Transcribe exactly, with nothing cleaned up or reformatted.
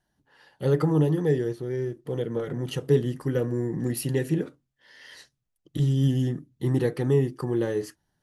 Hace como un año y medio eso de ponerme a ver mucha película, muy, muy cinéfilo. Y, y mira que me vi como la